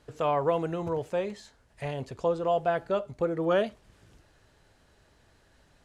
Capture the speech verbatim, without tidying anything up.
with our Roman numeral face. And to close it all back up and put it away,